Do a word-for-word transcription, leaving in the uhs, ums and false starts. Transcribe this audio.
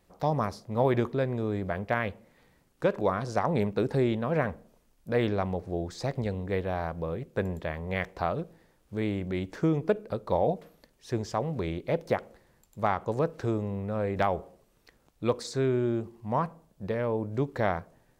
Thomas ngồi được lên người bạn trai. Kết quả giảo nghiệm tử thi nói rằng đây là một vụ sát nhân gây ra bởi tình trạng ngạt thở vì bị thương tích ở cổ, xương sống bị ép chặt và có vết thương nơi đầu. Luật sư Mark Del Duca